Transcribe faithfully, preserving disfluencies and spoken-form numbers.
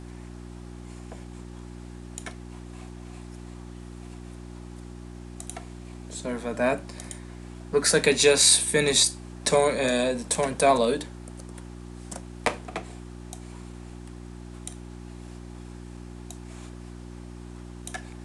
Sorry for that. Looks like I just finished tor uh, the torrent download.